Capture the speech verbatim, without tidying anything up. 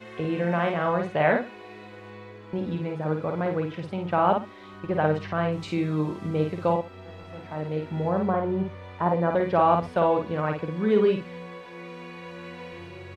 eight or nine hours there. In the evenings, I would go to my waitressing job because I was trying to make a go and try to make more money at another job. So, you know, I could really